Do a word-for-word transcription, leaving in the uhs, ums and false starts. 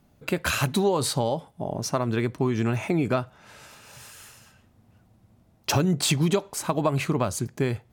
이렇게 가두어서 어, 사람들에게 보여주는 행위가 전 지구적 사고방식으로 봤을 때